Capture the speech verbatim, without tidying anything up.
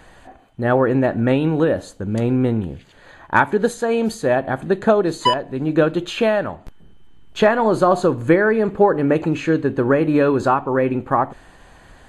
Now we're in that main list, the main menu. After the same set, after the code is set, then you go to channel. Channel is also very important in making sure that the radio is operating properly.